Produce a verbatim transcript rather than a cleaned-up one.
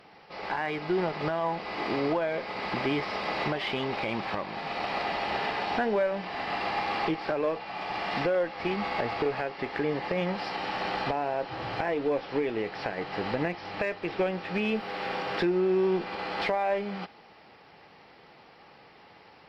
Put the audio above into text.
I do not know where this machine came from. And well, it's a lot dirty, I still have to clean things, but I was really excited. The next step is going to be to try